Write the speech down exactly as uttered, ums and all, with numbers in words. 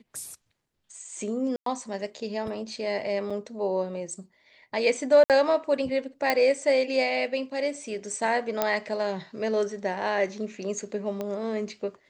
Sim, nossa, mas aqui realmente é, é muito boa mesmo. Aí esse dorama, por incrível que pareça, ele é bem parecido, sabe? Não é aquela melosidade, enfim, super romântico.